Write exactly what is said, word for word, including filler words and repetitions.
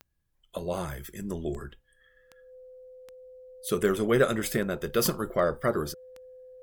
alive in the Lord. So there's a way to understand that that doesn't require preterism.